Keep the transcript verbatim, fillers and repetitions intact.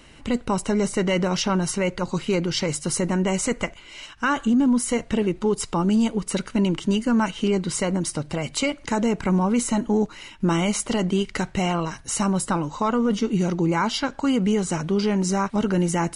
Pretpostavlja se da je došao na svet oko hiljadu šessto sedamdesete. a ime mu se prvi put spominje u crkvenim knjigama hiljadu sedamsto treće. kada je promovisan u Maestra di Cappella, samostalnog horovođu i orguljaša koji je bio zadužen za organizaciju